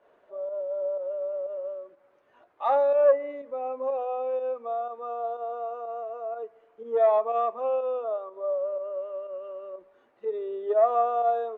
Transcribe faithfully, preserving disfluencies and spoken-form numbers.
I mama mama ya mama ya